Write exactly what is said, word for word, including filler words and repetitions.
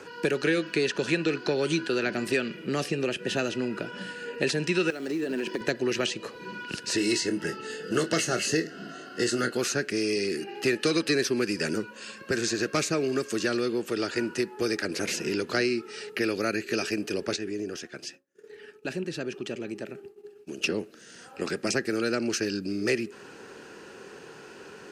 Pero creo que escogiendo el cogollito de la canción, no haciéndolas pesadas nunca, el sentido de la medida en el espectáculo es básico. Sí, siempre. No pasarse es una cosa que tiene, todo tiene su medida, ¿no? Pero si se pasa uno, pues ya luego pues la gente puede cansarse. Y lo que hay que lograr es que la gente lo pase bien y no se canse. ¿La gente sabe escuchar la guitarra? Mucho. Lo que pasa es que no le damos el mérito.